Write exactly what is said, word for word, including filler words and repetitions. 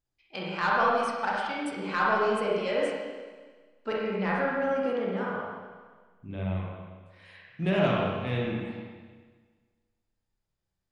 and have all these questions and have all these ideas, but you're never really going to know. No. No. And